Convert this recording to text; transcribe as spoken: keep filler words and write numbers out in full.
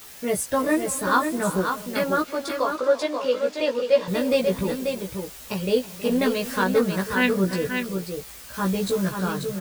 restaurant साफ न हो ऐं मां कुझु कॉकरोचनि खे हिते हुते हलंदे ॾिठो अहिड़े किन में खाधो न खाइणु घुरिजे खाधे जो नकार